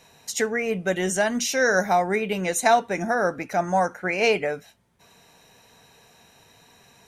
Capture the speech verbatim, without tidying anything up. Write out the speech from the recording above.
to read but is unsure how reading is helping her become more creative.